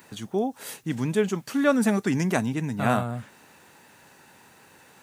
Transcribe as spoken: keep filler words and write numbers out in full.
가지고 이 문제를 좀 풀려는 생각도 있는 게 아니겠느냐. 아.